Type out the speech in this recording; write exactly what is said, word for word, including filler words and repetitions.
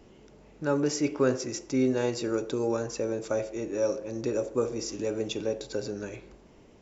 Number sequence IS T nine Zero two one seven five eight L and Date of birth IS eleven July two thousand nine